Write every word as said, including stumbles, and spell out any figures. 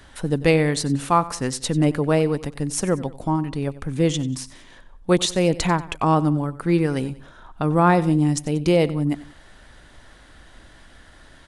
for the bears and foxes to make away with a considerable quantity of provisions, which they attacked all the more greedily, arriving as they did when the